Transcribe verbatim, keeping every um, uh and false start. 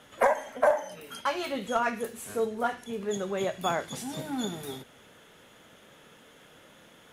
I need a dog that's selective in the way it barks. Mm.